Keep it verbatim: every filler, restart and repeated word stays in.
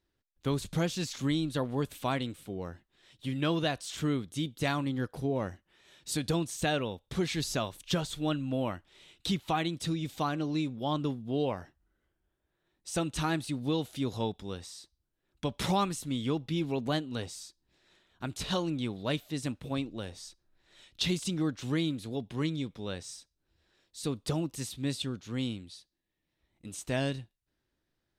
Those precious dreams are worth fighting for. You know that's true deep down in your core. So don't settle, push yourself, just one more. Keep fighting till you finally won the war. Sometimes you will feel hopeless, but promise me you'll be relentless. I'm telling you, life isn't pointless. Chasing your dreams will bring you bliss. So don't dismiss your dreams. Instead,